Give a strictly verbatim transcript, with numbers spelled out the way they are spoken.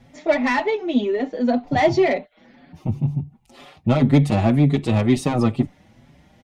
Thanks for having me. This is a pleasure. No, good to have you. Good to have you. Sounds like you've